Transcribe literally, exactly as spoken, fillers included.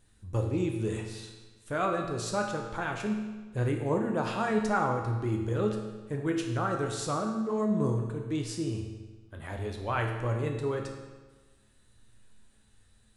Believe this, fell into such a passion that he ordered a high tower to be built in which neither sun nor moon could be seen, and had his wife put into it